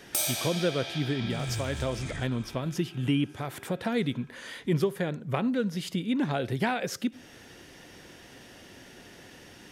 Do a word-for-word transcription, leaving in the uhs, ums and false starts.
die Konservative im Jahr zweitausendeinundzwanzig lebhaft verteidigen. Insofern wandeln sich die Inhalte. Ja, es gibt